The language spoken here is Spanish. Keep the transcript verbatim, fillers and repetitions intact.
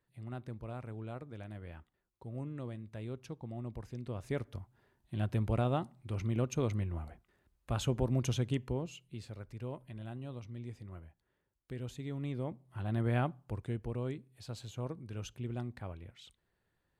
en una temporada regular de la N B A, con un noventa y ocho coma uno por ciento de acierto en la temporada dos mil ocho dos mil nueve. Pasó por muchos equipos y se retiró en el año dos mil diecinueve, pero sigue unido a la N B A porque hoy por hoy es asesor de los Cleveland Cavaliers.